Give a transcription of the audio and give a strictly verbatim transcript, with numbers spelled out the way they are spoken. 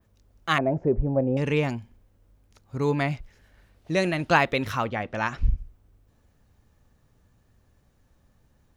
อ่านหนังสือพิมพ์วันนี้เรื่องรู้ไหมเรื่องนั้นกลายเป็นข่าวใหญ่ไปละ